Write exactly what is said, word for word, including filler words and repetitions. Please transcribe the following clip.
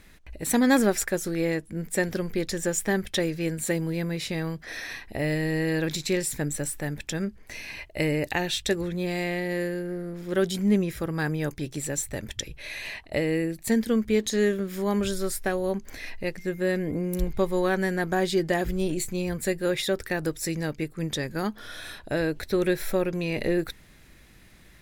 Sama nazwa wskazuje Centrum Pieczy Zastępczej, więc zajmujemy się rodzicielstwem zastępczym, a szczególnie rodzinnymi formami opieki zastępczej. Centrum Pieczy w Łomży zostało jak gdyby powołane na bazie dawniej istniejącego ośrodka adopcyjno-opiekuńczego, który w formie